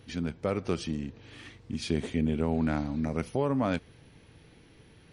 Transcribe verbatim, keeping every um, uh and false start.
de expertos y, y se generó una, una reforma.